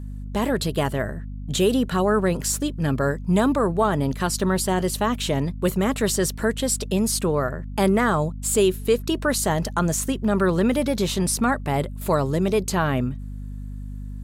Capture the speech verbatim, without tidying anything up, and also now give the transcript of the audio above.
better together. J D Power ranks Sleep Number number one in customer satisfaction with mattresses purchased in-store. And now, save fifty percent on the Sleep Number Limited Edition Smart Bed for a limited time.